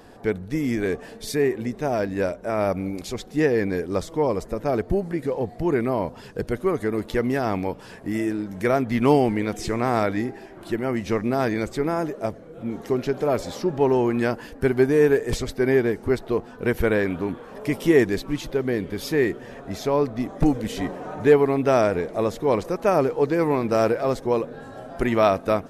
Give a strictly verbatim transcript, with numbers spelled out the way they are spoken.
per dire se l'Italia um, sostiene la scuola statale pubblica oppure no. È per quello che noi chiamiamo i grandi nomi nazionali, chiamiamo i giornali nazionali a concentrarsi su Bologna per vedere e sostenere questo referendum che chiede esplicitamente se i soldi pubblici devono andare alla scuola statale o devono andare alla scuola privata.